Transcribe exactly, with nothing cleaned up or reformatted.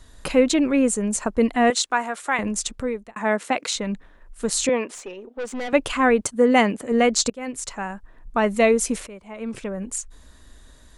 Cogent reasons have been urged by her friends to prove that her affection for Struensee was never carried to the length alleged against her by those who feared her influence.